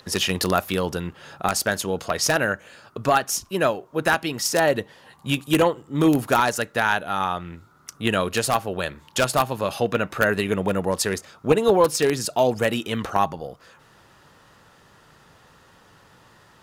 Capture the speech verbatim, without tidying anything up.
transitioning to left field, and uh, Spencer will play center. But, you know, with that being said, you, you don't move guys like that, um, you know, just off a whim, just off of a hope and a prayer that you're going to win a World Series. Winning a World Series is already improbable.